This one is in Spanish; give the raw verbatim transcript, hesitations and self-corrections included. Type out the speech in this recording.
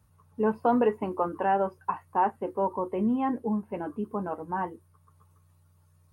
Los hombres encontrados hasta hace poco tenían un fenotipo normal.